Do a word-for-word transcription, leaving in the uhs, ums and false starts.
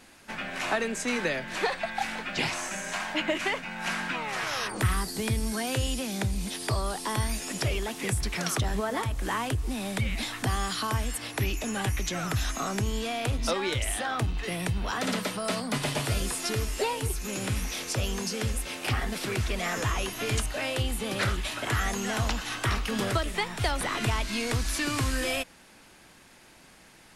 I didn't see you there. Yes. I've been waiting for a day like this to come, struck like lightning. My heart's beating like a drum on the edge oh, yeah. of something wonderful. Face to face with changes, kind of freaking out. Life is crazy, but I know I can work Perfecto. It out. I got you to live.